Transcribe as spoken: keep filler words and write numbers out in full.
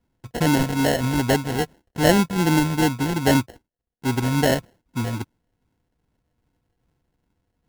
ನನ್ನ ಬಗ್ಗೆ ಕ್ಲೈಂಟಿಂದ ನಿಮಗೆ ದೂರದಂತೆ. ಇದರಿಂದ ನನಗೆ